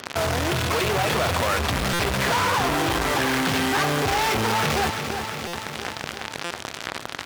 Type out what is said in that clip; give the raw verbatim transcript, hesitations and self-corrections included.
What do you like about corn? It's cold!